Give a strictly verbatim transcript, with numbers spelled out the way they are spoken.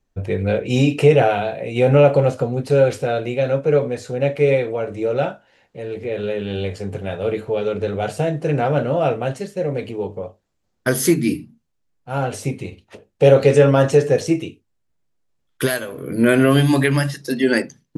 Entiendo. ¿Y qué era? Yo no la conozco mucho esta liga, ¿no? Pero me suena que Guardiola, el, el, el exentrenador y jugador del Barça, entrenaba, ¿no? ¿Al Manchester o me equivoco? Al City. Ah, al City. Pero que es el Manchester City. Claro, no es lo mismo que el Manchester United.